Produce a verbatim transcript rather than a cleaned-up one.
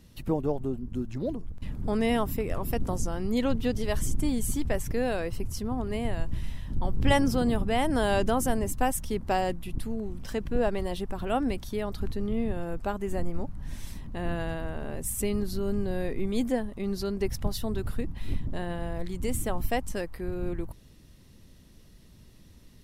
un petit peu en dehors de, de, du monde. On est en fait, en fait dans un îlot de biodiversité ici parce que euh, effectivement on est euh, en pleine zone urbaine, euh, dans un espace qui n'est pas du tout très peu aménagé par l'homme mais qui est entretenu euh, par des animaux. Euh, c'est une zone humide, une zone d'expansion de crues. Euh, l'idée c'est en fait que le